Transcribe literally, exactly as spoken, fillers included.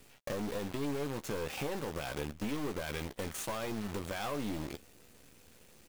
And, and being able to handle that and deal with that and, and find the value